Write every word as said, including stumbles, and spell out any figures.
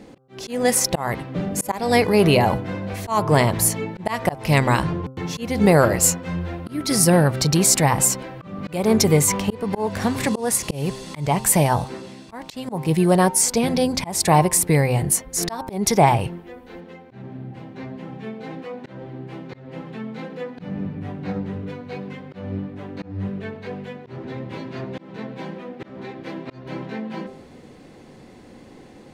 keyless start, satellite radio, fog lamps, backup camera, heated mirrors. You deserve to de-stress. Get into this capable, comfortable Escape and exhale. Our team will give you an outstanding test drive experience. Stop in today.